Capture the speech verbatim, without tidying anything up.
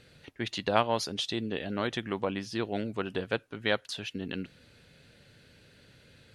Durch die daraus entstehende erneute Globalisierung wurde der Wettbewerb zwischen den